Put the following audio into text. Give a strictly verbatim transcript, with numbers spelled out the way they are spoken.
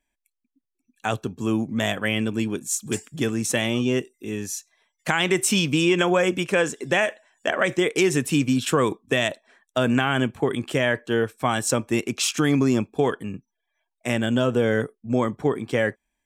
out the blue, mad randomly with with Gilly saying it is kind of T V in a way, because that that right there is a T V trope that a non-important character finds something extremely important and another more important character